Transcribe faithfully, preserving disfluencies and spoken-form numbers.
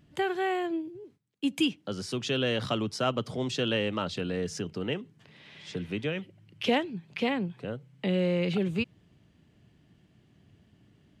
יותר איטי. אז זה סוג של חלוצה בתחום של מה? של סרטונים? של וידאוים? כן, כן. כן? של וידאו.